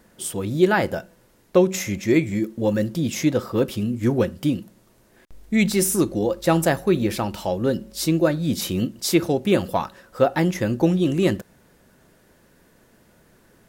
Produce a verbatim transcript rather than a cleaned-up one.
所依赖的都取决于我们地区的和平与稳定。预计四国将在会议上讨论新冠疫情、气候变化和安全供应链等